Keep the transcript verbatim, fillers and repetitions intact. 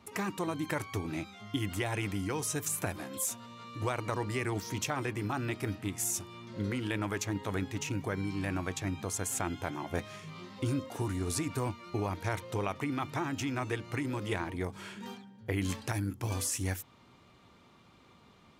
Scatola di cartone, i diari di Joseph Stevens. Guardarobiere ufficiale di Manneken Pis, millenovecentoventicinque millenovecentosessantanove. Incuriosito, ho aperto la prima pagina del primo diario e il tempo si è